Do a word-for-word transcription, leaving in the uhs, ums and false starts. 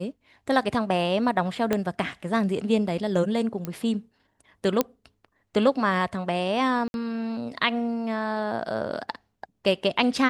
Tức là cái thằng bé mà đóng Sheldon và cả cái dàn diễn viên đấy là lớn lên cùng với phim. Từ lúc từ lúc mà thằng bé um, anh uh, cái cái anh trai